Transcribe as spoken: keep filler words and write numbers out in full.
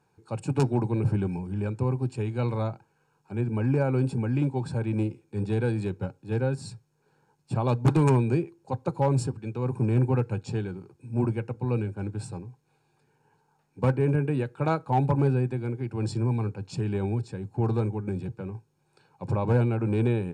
ఖర్చుతో కూడుకున్న ఫిలిము, వీళ్ళు ఎంతవరకు చేయగలరా అనేది మళ్ళీ ఆలోచించి మళ్ళీ ఇంకొకసారి నేను జయరాజ్ చెప్పా, జయరాజ్ చాలా అద్భుతంగా ఉంది, కొత్త కాన్సెప్ట్, ఇంతవరకు నేను కూడా టచ్ చేయలేదు, మూడు గెటప్ల్లో నేను కనిపిస్తాను, బట్ ఏంటంటే ఎక్కడా కాంప్రమైజ్ అయితే కనుక ఇటువంటి సినిమా మనం టచ్ చేయలేము, చేయకూడదు అని కూడా నేను చెప్పాను. అప్పుడు అభయ్ అన్నాడు, నేనే